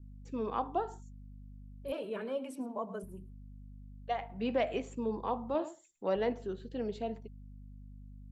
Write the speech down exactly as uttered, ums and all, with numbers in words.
اسمه مقبص. ايه يعني ايه جسم مقبض دي؟ لا، بيبقى اسمه مقبص ولا انت تقصدي المشلتت؟